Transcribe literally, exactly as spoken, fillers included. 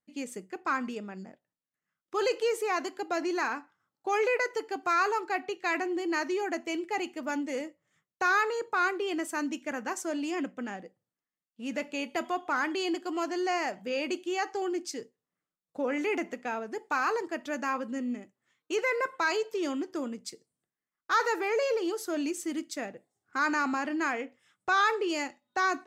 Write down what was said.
புலிகேசிக்கு பாண்டிய மன்னர். புலிகேசி அதுக்கு பதிலா கொள்ளிடத்துக்கு பாலம் கட்டி கடந்து நதியோட தென்கரைக்கு வந்து தானே பாண்டியனை சந்திக்கிறதா சொல்லி அனுப்புனாரு. இத கேட்டப்போ பாண்டியனுக்கு முதல்ல வேடிக்கையா தோணுச்சு. கொள்ளிடத்துக்காவது பாலம் கட்டுறதாவதுன்னு, இதென்ன பைத்தியம்னு தோணுச்சு. அத வெளியிலையும் சொல்லி சிரிச்சாரு. ஆனா மறுநாள் பாண்டியன் தான்